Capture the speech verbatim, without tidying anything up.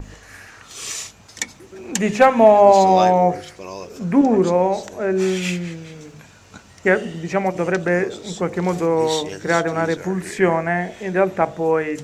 diciamo duro, che diciamo dovrebbe in qualche modo creare una repulsione, in realtà poi